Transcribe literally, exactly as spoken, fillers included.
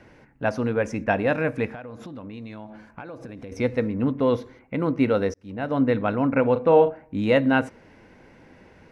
Las universitarias reflejaron su dominio a los treinta y siete minutos en un tiro de esquina donde el balón rebotó y Edna